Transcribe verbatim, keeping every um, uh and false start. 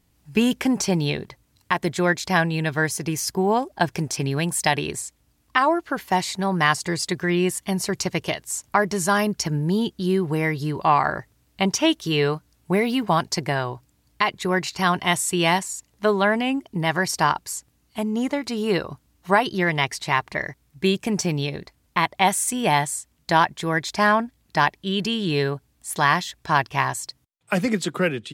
Be continued at the Georgetown University School of Continuing Studies. Our professional master's degrees and certificates are designed to meet you where you are and take you where you want to go. At Georgetown S C S, the learning never stops, and neither do you. Write your next chapter. Be continued at scs.georgetown.edu slash podcast. I think it's a credit to